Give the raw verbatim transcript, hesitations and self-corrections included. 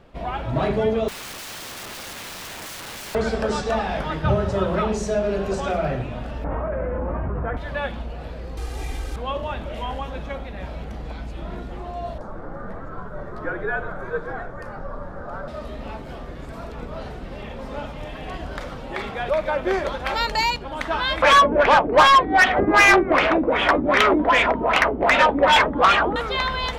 Michael Wilson. Christopher Stagg reports on ring seven at this time. Protect your neck. Two on one. Two on one with choking now. You gotta get out of this position. Yeah, you guys, Go, you gotta make sure Come on, babe. Come on, top. Come on.